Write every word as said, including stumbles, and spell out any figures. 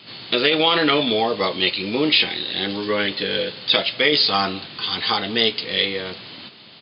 Now they want to know more about making moonshine, and we're going to touch base on, on how to make a, uh,